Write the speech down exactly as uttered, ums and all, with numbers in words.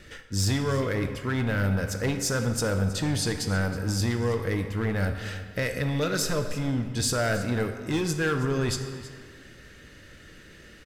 zero eight three nine. That's eight seven seven, two six nine, zero eight three nine. And, and let us help you decide, you know, is there really